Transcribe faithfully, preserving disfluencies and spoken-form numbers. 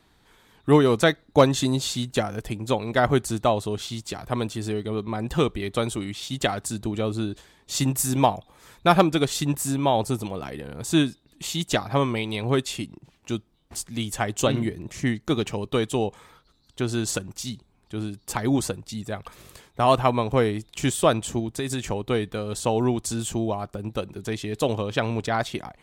如果有在关心西甲的听众，应该会知道说西甲他们其实有一个蛮特别专属于西甲的制度，叫做薪资帽。那他们这个薪资帽是怎么来的呢？是西甲他们每年会请就理财专员去各个球队做就是审计，就是财务审计这样，然后他们会去算出这支球队的收入支出啊等等的这些综合项目加起来，